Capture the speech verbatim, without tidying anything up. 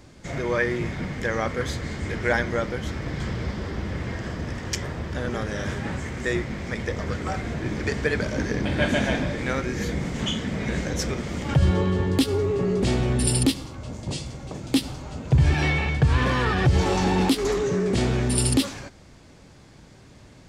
The way the rappers, the grime rappers, I don't know, they, they make the a bit better, you know, this, that's good.